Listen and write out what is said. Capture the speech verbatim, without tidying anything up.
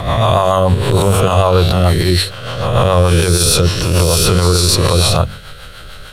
ale nějakých devět set dvacet nebo devět set padesát.